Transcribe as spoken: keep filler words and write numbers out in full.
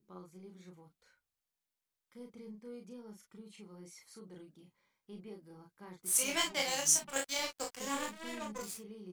ползли в живот. Кэтрин то и дело скрючивалась в судороги и бегала каждый день. Веселили